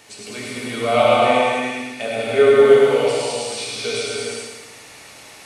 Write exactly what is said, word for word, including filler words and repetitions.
completely new reality, and the miracle which is just